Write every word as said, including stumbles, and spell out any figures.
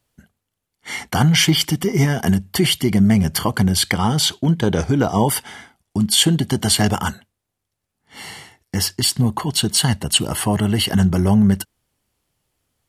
Dann schichtete er eine tüchtige Menge trockenes Gras unter der Hülle auf und zündete dasselbe an. Es ist nur kurze Zeit dazu erforderlich, einen Ballon mit